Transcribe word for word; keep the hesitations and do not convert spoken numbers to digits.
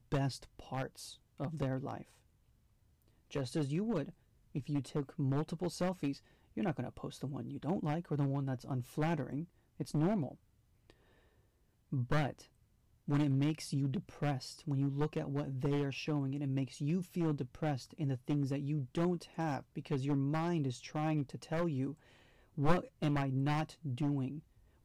best parts of their life. Just as you would if you took multiple selfies, you're not going to post the one you don't like or the one that's unflattering. It's normal. But when it makes you depressed, when you look at what they are showing and it makes you feel depressed in the things that you don't have because your mind is trying to tell you, what am I not doing?